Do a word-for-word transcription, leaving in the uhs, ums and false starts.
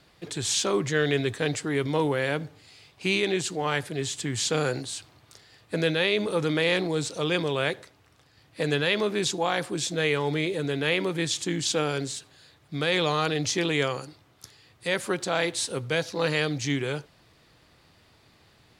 to sojourn in the country of Moab, he and his wife and his two sons. And the name of the man was Elimelech, and the name of his wife was Naomi, and the name of his two sons, Mahlon and Chilion, Ephrathites of Bethlehem, Judah.